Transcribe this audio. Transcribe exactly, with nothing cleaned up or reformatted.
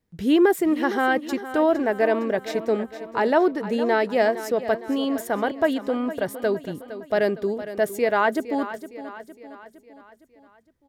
भीमसिन्हः चित्तोर् नगरं रक्षितुम् अलौद् दीनाय स्वपत्नीं समर्पयितुं प्रस्तौति, परन्तु तस्य राजपूत